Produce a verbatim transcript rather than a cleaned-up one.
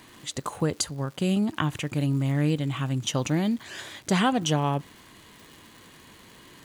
to quit working after getting married and having children, to have a job